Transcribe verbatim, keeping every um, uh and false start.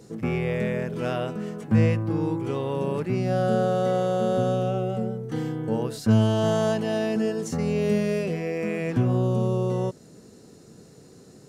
Tierra de tu gloria, hosana en el cielo.